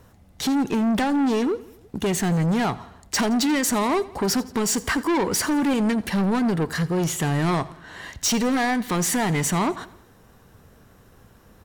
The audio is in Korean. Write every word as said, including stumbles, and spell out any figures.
김인덕님께서는요. 전주에서 고속버스 타고 서울에 있는 병원으로 가고 있어요. 지루한 버스 안에서